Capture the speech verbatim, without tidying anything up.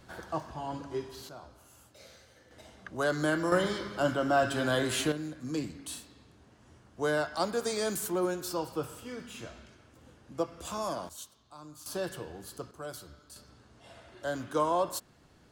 upon itself, where memory and imagination meet, where under the influence of the future, the past unsettles the present, and God's